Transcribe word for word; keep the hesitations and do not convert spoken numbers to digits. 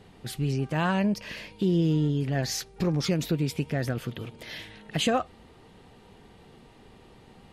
els visitants i les promocions turístiques del futur. Això